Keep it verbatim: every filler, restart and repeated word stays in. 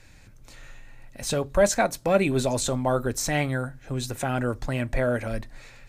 So Prescott's buddy was also Margaret Sanger, who was the founder of Planned Parenthood.